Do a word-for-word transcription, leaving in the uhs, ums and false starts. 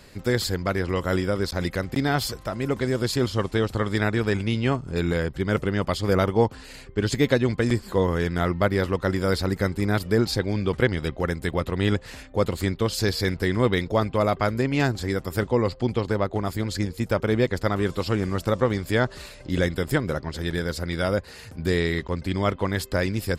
en varias localidades alicantinas. También lo que dio de sí el sorteo extraordinario del Niño, el primer premio pasó de largo, pero sí que cayó un pellizco en varias localidades alicantinas del segundo premio, del cuarenta y cuatro mil cuatrocientos sesenta y nueve. En cuanto a la pandemia, enseguida te acerco los puntos de vacunación sin cita previa que están abiertos hoy en nuestra provincia y la intención de la Consellería de Sanidad de continuar con esta iniciativa